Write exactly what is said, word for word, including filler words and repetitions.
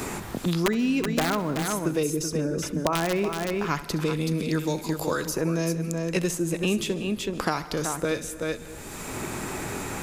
rebalance, rebalance the vagus nerve by, by activating your vocal cords. And, the, and the, this is an ancient, ancient practice, practice that, that